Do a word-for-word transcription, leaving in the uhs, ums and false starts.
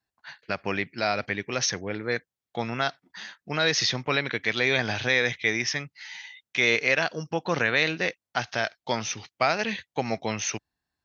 La, poli- la, la película se vuelve con una, una decisión polémica que he leído en las redes que dicen que era un poco rebelde hasta con sus padres como con su